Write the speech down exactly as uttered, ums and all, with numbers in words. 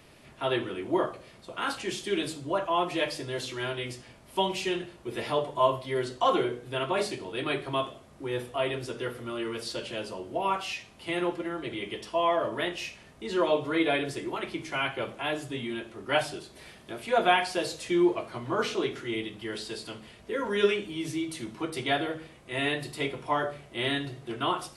how they really work. So ask your students what objects in their surroundings function with the help of gears other than a bicycle. They might come up with items that they're familiar with, such as a watch, can opener, maybe a guitar, a wrench. These are all great items that you want to keep track of as the unit progresses. Now, if you have access to a commercially created gear system, they're really easy to put together and to take apart, and they're not